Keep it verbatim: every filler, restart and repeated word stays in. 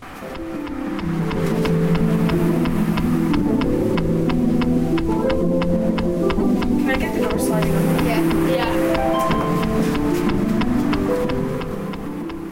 I get the door sliding open? Yeah. Yeah.